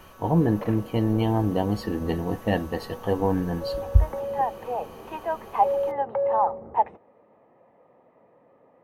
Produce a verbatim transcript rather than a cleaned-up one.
Ɣument amkan-nni anda i sbedden wat Ɛebbas iqiḍunen-nsen.